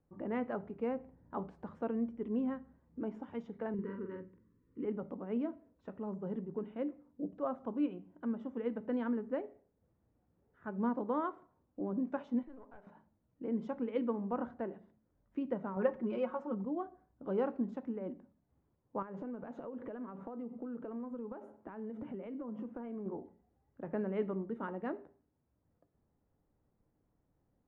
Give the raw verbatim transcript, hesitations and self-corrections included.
معجنات او كيكات او تستخسري ان انت ترميها، ما يصحش الكلام ده. العلبه الطبيعيه شكلها الظاهري بيكون حلو وبتقف طبيعي، اما شوفوا العلبه التانية عامله ازاي، حجمها تضاعف وما ينفعش ان احنا نوقفها لان شكل العلبه من بره اختلف، في تفاعلات كيميائيه حصلت جوه غيرت من شكل العلبه. وعلشان ما بقاش اقول كلام على الفاضي وكله كلام نظري وبس، تعالوا نفتح العلبه ونشوف فيها ايه من جوه. ركننا العلبه نضيفها على جنب.